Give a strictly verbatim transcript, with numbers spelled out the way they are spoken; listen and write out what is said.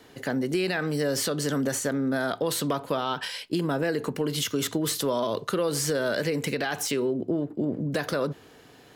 kandidiram s obzirom da sam osoba koja ima veliko političko iskustvo kroz reintegraciju u, u, dakle od